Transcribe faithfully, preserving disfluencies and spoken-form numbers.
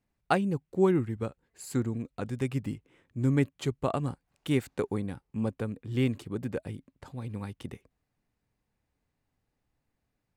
ꯑꯩꯅ ꯀꯣꯏꯔꯨꯔꯤꯕ ꯁꯨꯔꯨꯡ ꯑꯗꯨꯗꯒꯤꯗꯤ ꯅꯨꯃꯤꯠ ꯆꯨꯞꯄ ꯑꯃ ꯀꯦꯐꯇ ꯑꯣꯏꯅ ꯃꯇꯝ ꯂꯦꯟꯈꯤꯕꯗꯨꯗ ꯑꯩ ꯊꯋꯥꯏ ꯅꯨꯡꯉꯥꯏꯈꯤꯗꯦ꯫